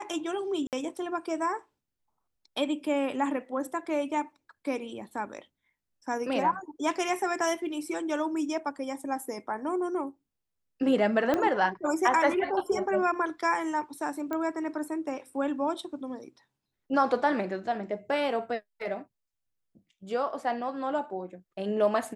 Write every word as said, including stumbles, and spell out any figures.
y yo la humillé, ella se le va a quedar es de que la respuesta que ella quería saber. O sea, de que Mira, ah, ella quería saber esta definición, yo la humillé para que ella se la sepa. No, no, no. mira, en verdad, en verdad, Pero dice, hasta a mí lo cierto que siempre me punto. va a marcar, en la, o sea, siempre voy a tener presente, fue el boche que tú me diste. No, totalmente, totalmente. Pero, pero, yo, o sea, no, no lo apoyo en lo más